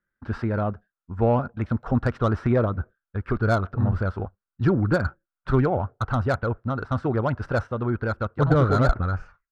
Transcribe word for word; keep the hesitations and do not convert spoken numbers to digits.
intresserad, var liksom kontextualiserad eh, kulturellt, om man får säga så, gjorde, tror jag, att hans hjärta öppnades. Han såg jag var inte stressad och var ute efter att jag och dörren öppnades.